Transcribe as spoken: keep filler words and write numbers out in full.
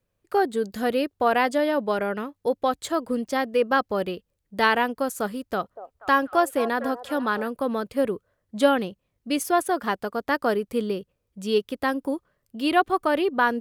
ଏକ ଯୁଦ୍ଧରେ ପରାଜୟ ବରଣ ଓ ପଛଘୁଞ୍ଚା ଦେବା ପରେ ଦାରାଙ୍କ ସହିତ ତାଙ୍କ ସେନାଧ୍ୟକ୍ଷମାନଙ୍କ ମଧ୍ୟରୁ ଜଣେ ବିଶ୍ୱାସଘାତକତା କରିଥିଲେ, ଯିଏକି ତାଙ୍କୁ ଗିରଫ କରି ବାନ୍ଦ୍